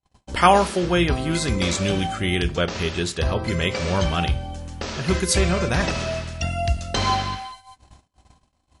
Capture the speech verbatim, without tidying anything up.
Powerful way of using these newly created web pages to help you make more money. And who could say no to that?